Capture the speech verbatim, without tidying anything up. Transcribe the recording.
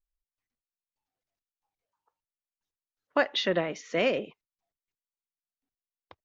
What should I say?